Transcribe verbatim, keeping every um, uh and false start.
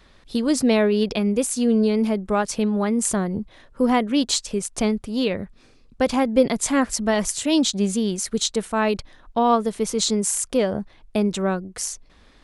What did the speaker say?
He was married, and this union had brought him one son, who had reached his tenth year, but had been attacked by a strange disease which defied all the physician's skill and drugs.